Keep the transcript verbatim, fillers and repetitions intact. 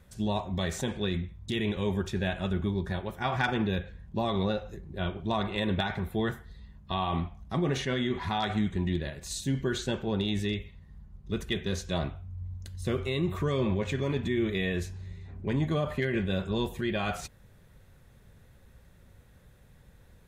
by simply getting over to that other Google account without having to log, uh, log in and back and forth. Um, I'm going to show you how you can do that. It's super simple and easy. Let's get this done. So in Chrome, what you're going to do is when you go up here to the little three dots,